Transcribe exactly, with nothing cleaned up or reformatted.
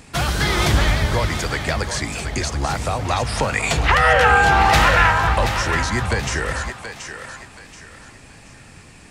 Guardians of the Galaxy is laugh out loud funny. A crazy adventure.